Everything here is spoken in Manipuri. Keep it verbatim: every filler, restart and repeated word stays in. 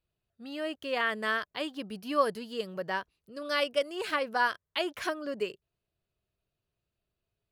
ꯃꯤꯑꯣꯏ ꯀꯌꯥꯅ ꯑꯩꯒꯤ ꯚꯤꯗꯤꯑꯣ ꯑꯗꯨ ꯌꯦꯡꯕꯗ ꯅꯨꯡꯉꯥꯏꯒꯅꯤ ꯍꯥꯏꯕ ꯑꯩ ꯈꯪꯂꯨꯗꯦ!